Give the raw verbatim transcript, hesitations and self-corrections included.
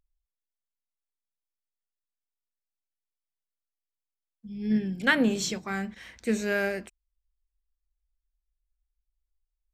嗯，那你喜欢就是